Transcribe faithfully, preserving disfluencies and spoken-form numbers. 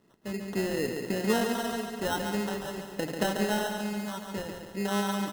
el que se duerma, que ande a despertar la imaginación.